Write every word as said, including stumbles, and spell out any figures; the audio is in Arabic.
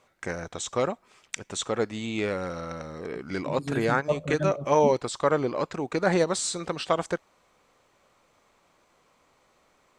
تذكرة. التذكرة دي آه، للقطر زي يعني القطر كده، كده أصلا. اه تذكرة للقطر وكده، هي بس انت مش هتعرف